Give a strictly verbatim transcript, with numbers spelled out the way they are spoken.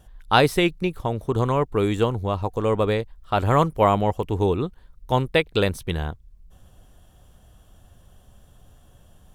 আইছেইকনিক সংশোধনৰ প্ৰয়োজন হোৱাসকলৰ বাবে সাধাৰণ পৰামৰ্শটো হ'ল কন্টেক্ট লেন্স পিন্ধা।